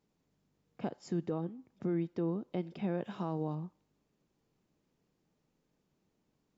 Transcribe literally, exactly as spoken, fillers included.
Katsudon Burrito and Carrot Halwa